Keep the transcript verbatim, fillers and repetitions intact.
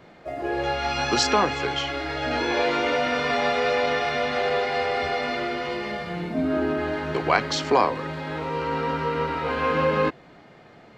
The starfish. The wax flower.